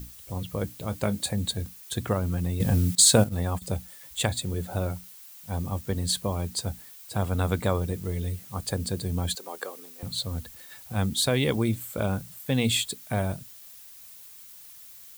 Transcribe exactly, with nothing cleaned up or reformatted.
plants, but I, I don't tend to, to grow many. And certainly after chatting with her, um, I've been inspired to, to have another go at it, really. I tend to do most of my gardening outside. Um, so, yeah, we've uh, finished uh,